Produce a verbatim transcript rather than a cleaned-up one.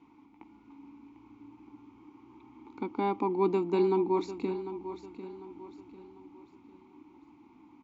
какая погода в дальногорске